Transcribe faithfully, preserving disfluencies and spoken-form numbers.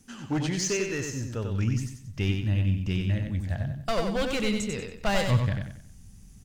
Would you say this is the least date nighty date night we've had? Oh, we'll get into it, but okay.